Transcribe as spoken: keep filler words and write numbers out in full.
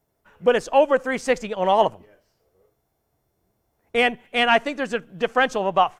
But it's over three sixty on all of them. And, and I think there's a differential of about